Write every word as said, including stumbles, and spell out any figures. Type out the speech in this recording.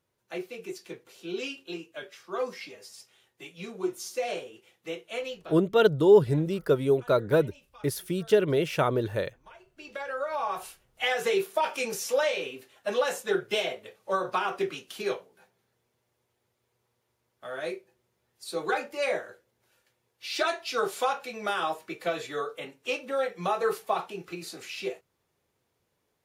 I think it's completely atrocious that you would say that anybody... उन पर दो हिंदी कवियों का गद इस फीचर में शामिल है. Might be better off as a fucking slave unless they're dead or about to be killed. All right? So right there, shut your fucking mouth because you're an ignorant motherfucking piece of shit.